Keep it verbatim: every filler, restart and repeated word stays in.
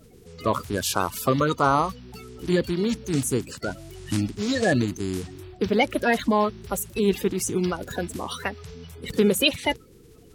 Doch wie schaffen wir das? Liebe Mitinsekten, habt ihr eine Idee? Überlegt euch mal, was ihr für unsere Umwelt machen könnt. Ich bin mir sicher,